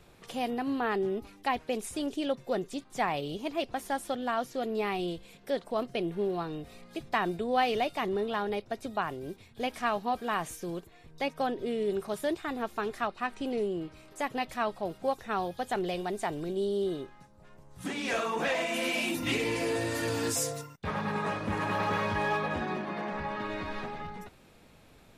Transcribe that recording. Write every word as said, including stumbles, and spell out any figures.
แคนน้ำมันกลายเป็นสิ่งที่รบกวนจิตใจเฮ็ดให้ประชาชนลาวส่วนใหญ่เกิดความเป็นห่วงติดตามด้วยรายการเมืองลาวในปัจจุบันและข่าวรอบล่าสุดแต่ก่อนอื่นขอเชิญท่านรับฟังข่าวภาคที่หนึ่งจากนักข่าวของพวกเฮาประจำแรงวันจันทร์มื้อนี้ วี โอ เอ News